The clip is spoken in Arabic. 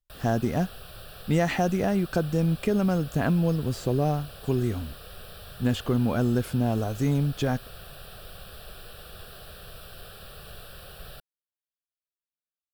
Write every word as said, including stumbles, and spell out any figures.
هادئة. مياه هادئة يقدم كلمة للتأمل والصلاة كل يوم. نشكر مؤلفنا العظيم جاك